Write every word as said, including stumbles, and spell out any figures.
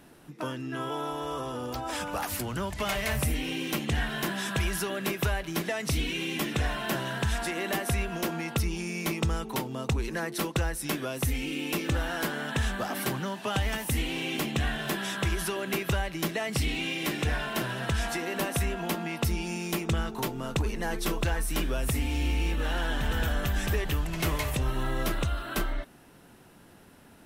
But no, bafuno payazina, bizoni vadila njila, jealousy mumitima, koma kwena choka sibaziba. Bafuno payazina, bizoni vadila njila, jealousy mumitima, koma kwena choka sibaziba. They don't know.